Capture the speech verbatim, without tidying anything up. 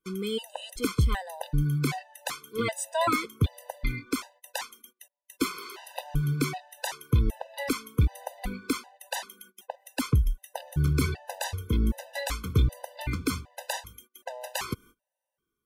main YouTube channel. Let's start.